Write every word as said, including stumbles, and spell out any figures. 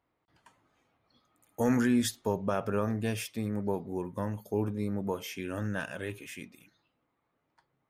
عمری است با ببران گشتیم و با گرگان خوردیم و با شیران نعره کشیدیم.